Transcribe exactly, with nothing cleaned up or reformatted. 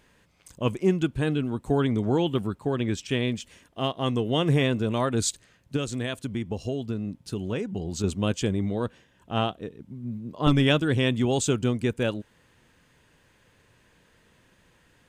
of independent recording. The world of recording has changed. Uh, on the one hand, an artist doesn't have to be beholden to labels as much anymore. Uh, on the other hand, you also don't get that